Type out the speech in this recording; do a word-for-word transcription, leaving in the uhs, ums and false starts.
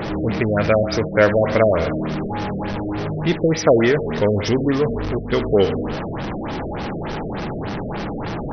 empenhada a superba prada. E fez sair com júbilo o teu povo.